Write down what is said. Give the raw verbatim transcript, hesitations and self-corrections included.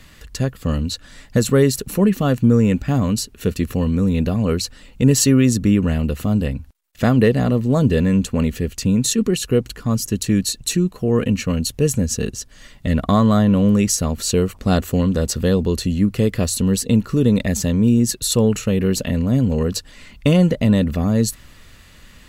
Tech Firms, has raised forty-five million pounds, fifty-four million dollars, in a Series B round of funding. Founded out of London in twenty fifteen, Superscript constitutes two core insurance businesses, an online-only self-serve platform that's available to U K customers including S M Es, sole traders, and landlords, and an advised